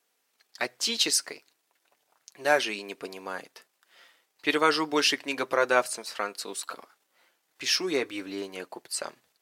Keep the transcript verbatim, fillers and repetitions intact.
Отеческой даже и не понимает. Перевожу больше книгопродавцам с французского. Пишу и объявления купцам.